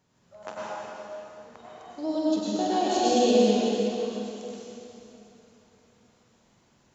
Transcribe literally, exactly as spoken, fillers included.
лунтик вторая серия.